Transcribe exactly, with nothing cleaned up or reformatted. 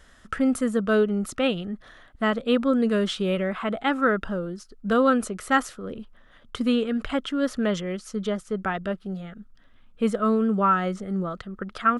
prince's abode in Spain, that able negotiator had ever opposed, though unsuccessfully, to the impetuous measures suggested by Buckingham, his own wise and well-tempered counselor.